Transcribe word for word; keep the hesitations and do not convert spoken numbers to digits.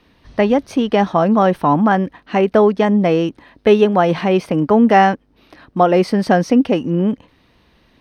第一次嘅海外訪問係到印尼，被認為係成功嘅。莫里遜上星期五